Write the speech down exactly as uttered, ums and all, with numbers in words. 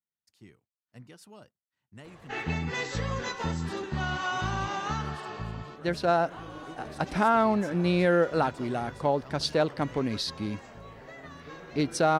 Q. And guess what? Now you can. There's a a town near L'Aquila called Castel Camponeschi. It's a